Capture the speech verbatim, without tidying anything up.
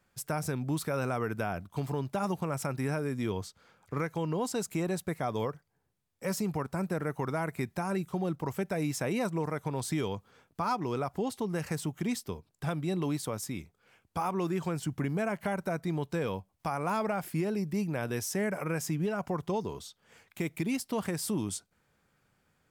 estás en busca de la verdad, confrontado con la santidad de Dios, reconoces que eres pecador, es importante recordar que tal y como el profeta Isaías lo reconoció, Pablo, el apóstol de Jesucristo, también lo hizo así. Pablo dijo en su primera carta a Timoteo, palabra fiel y digna de ser recibida por todos, que Cristo Jesús